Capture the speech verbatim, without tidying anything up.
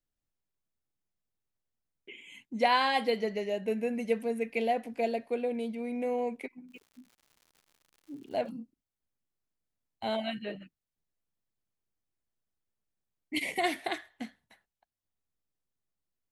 Ya, ya, ya, ya, ya te entendí. Yo pensé que en la época de la colonia, y yo, uy, no, que la... Ah, ya, ya.